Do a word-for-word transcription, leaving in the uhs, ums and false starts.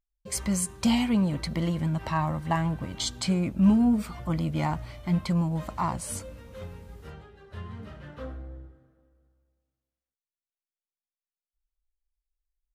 Shakespeare's daring you to believe in the power of language, to move Olivia and to move us.